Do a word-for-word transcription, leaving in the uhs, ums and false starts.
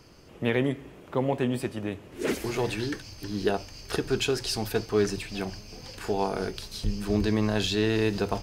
Mais Rémi, comment t'es venue cette idée? Aujourd'hui, il y a très peu de choses qui sont faites pour les étudiants, pour, euh, qui, qui vont déménager d'appartement